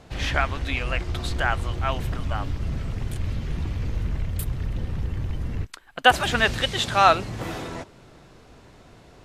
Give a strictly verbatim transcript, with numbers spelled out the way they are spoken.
Ich habe die Elektrostasel aufgenommen. Das war schon der dritte Strahl.